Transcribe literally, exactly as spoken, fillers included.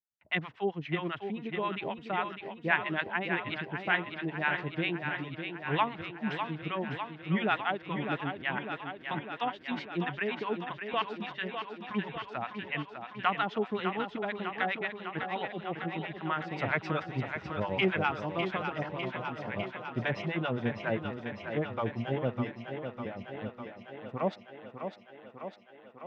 En vervolgens Jonas Vingegaard die opstaat. Ja, en uiteindelijk is het een vijfentwintigjarige Deen die lang gekoesterd droom nu laat uitkomen met een ja, fantastisch, in de breedte ook fantastische ploegprestatie. En dat daar zoveel emotie bij kan kijken, met alle opofferingen die gemaakt zijn. Zo gek ze dat niet. Inderdaad, want dan zou het echt niet zijn. De beste Nederlander wedstrijd. Bauke Mollema. Verrast, verrast, verrast.